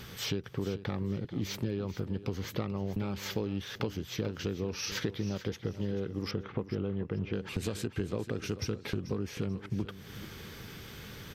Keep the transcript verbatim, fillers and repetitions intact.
które tam istnieją, pewnie pozostaną na swoich pozycjach. Grzegorz Schetyna też pewnie gruszek w popiele nie będzie zasypywał, także przed Borysem Budką